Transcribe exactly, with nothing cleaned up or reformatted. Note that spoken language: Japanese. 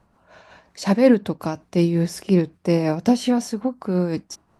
喋るとかっていうスキルって、私はすごく